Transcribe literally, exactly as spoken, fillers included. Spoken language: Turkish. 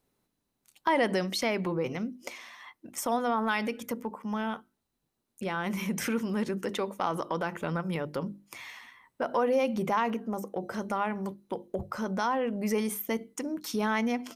Aradığım şey bu benim. Son zamanlarda kitap okuma, yani, durumlarında çok fazla odaklanamıyordum ve oraya gider gitmez o kadar mutlu, o kadar güzel hissettim ki, yani